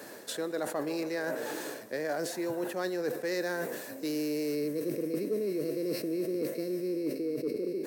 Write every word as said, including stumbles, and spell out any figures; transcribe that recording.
de la familia, eh, han sido muchos años de espera y me comprometí con ellos, apenas subí con los cambios.